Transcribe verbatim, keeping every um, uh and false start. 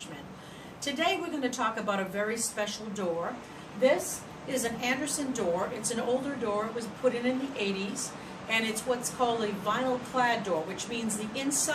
Today we're going to talk about a very special door. This is an Andersen door. It's an older door. It was put in in the eighties, and it's what's called a vinyl clad door, which means the inside